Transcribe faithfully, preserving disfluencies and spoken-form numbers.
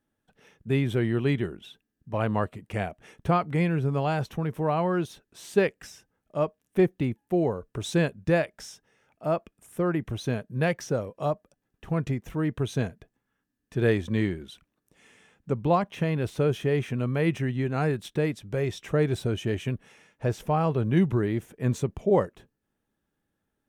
These are your leaders by market cap. Top gainers in the last twenty-four hours, six, up fifty-four percent. Dex, up thirty percent. Nexo, up twenty-three percent. Today's news. The Blockchain Association, a major United States-based trade association, has filed a new brief in support